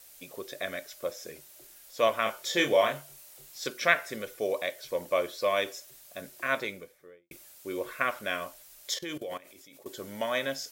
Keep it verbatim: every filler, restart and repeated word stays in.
equal to mx plus c. So I'll have two y, subtracting the four x from both sides and adding the three. We will have now two y is equal to minus